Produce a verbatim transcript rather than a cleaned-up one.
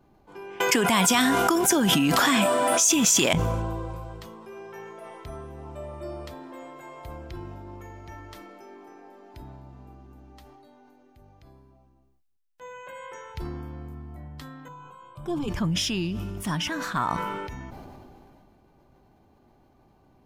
祝大家工作愉快，谢谢。各位同事，早上好。